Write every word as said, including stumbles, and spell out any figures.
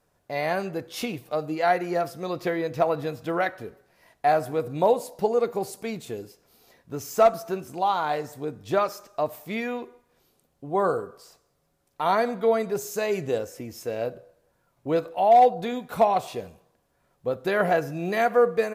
and the chief of the I D F's military intelligence directive. As with most political speeches, the substance lies with just a few words. I'm going to say this, he said, with all due caution, but there has never been